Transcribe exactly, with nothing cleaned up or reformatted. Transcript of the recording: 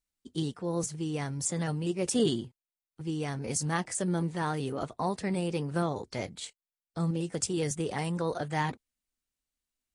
equals Vm sin omega t. Vm is maximum value of alternating voltage. Omega t is the angle of that.